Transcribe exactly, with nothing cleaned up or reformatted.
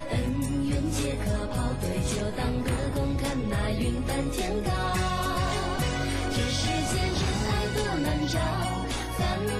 恩怨皆可抛，对酒当歌，共看那云淡天高。这世间真爱多难找。